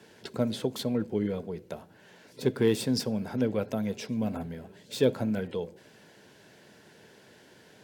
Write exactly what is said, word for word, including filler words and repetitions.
독특한 속성을 보유하고 있다. 즉 그의 신성은 하늘과 땅에 충만하며 시작한 날도